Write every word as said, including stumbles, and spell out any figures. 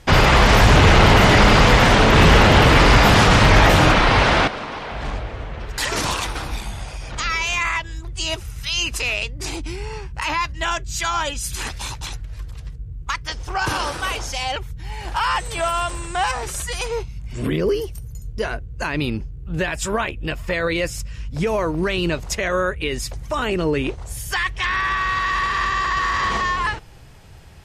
I am defeated. I have no choice but to throw myself on your mercy. Really? Uh, I mean, that's right, Nefarious. Your reign of terror is finally... Sucker!